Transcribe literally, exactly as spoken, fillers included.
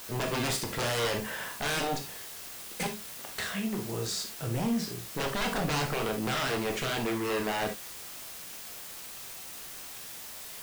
that we used to play in, and it kind of was amazing. Now, looking back on it now, and you're trying to realise